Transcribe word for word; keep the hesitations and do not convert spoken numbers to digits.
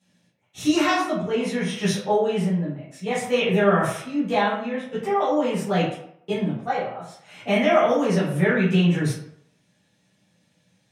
he has the Blazers just always in the mix. Yes, they, there are a few down years, but they're always like in the playoffs. And they're always a very dangerous